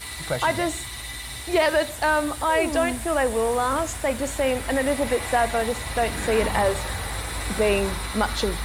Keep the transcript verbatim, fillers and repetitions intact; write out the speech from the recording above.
Question. I just, yeah, that's, um, I mm. don't feel they will last. They just seem, and a little bit sad, but I just don't see it as being much of